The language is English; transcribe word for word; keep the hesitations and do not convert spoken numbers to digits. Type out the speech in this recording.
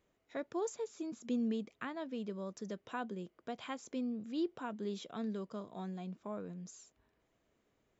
Her post has since been made unavailable to the public but has been republished on local online forums.